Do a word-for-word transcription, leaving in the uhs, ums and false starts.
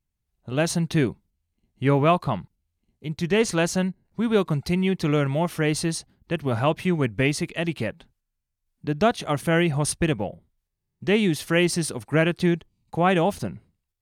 Lesson two. You're welcome. In today's lesson, we will continue to learn more phrases that will help you with basic etiquette. The Dutch are very hospitable. They use phrases of gratitude quite often.